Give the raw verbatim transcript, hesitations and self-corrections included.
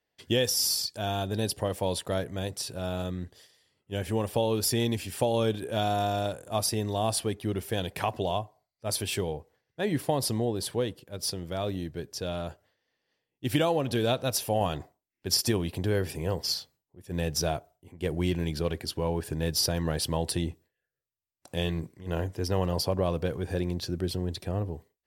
Yes, uh, the Neds profile is great, mate. Um, you know, if you want to follow us in, if you followed uh, us in last week, you would have found a coupler, that's for sure. Maybe you find some more this week at some value, but uh, if you don't want to do that, that's fine. But still, you can do everything else with the Neds app. You can get weird and exotic as well with the Neds same race multi. And, you know, there's no one else I'd rather bet with heading into the Brisbane Winter Carnival.